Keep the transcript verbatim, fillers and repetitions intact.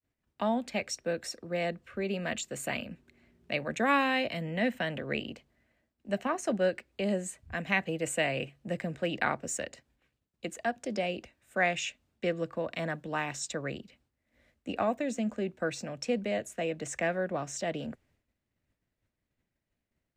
All textbooks read pretty much the same. They were dry and no fun to read. The Fossil book is, I'm happy to say, the complete opposite. It's up-to-date, fresh, biblical, and a blast to read. The authors include personal tidbits they have discovered while studying.